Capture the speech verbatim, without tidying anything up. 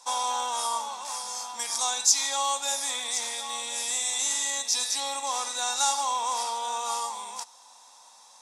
میخوای چیا ببینی چجور بردنمو